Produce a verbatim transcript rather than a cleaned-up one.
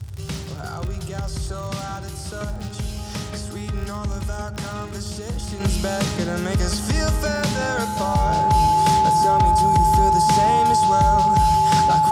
How we got so out of touch, just reading all of our conversations back, gonna make us feel further apart. Now tell me, do you feel the same as well?